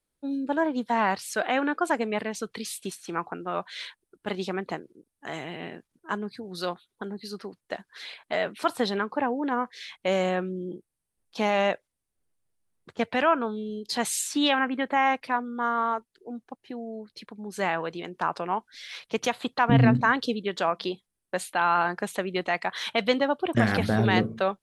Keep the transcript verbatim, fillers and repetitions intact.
Un valore diverso. È una cosa che mi ha reso tristissima quando praticamente eh, hanno chiuso, hanno chiuso tutte. Eh, forse ce n'è ancora una ehm, che, che però non, cioè sì, è una videoteca, ma un po' più tipo museo è diventato, no? Che ti affittava in realtà Mhm. anche i videogiochi, questa, questa videoteca, e vendeva pure qualche Eh, bello. fumetto.